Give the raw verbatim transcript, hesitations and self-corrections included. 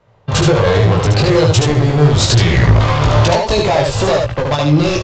Today with the K F J V News team. Don't think I flip, but my name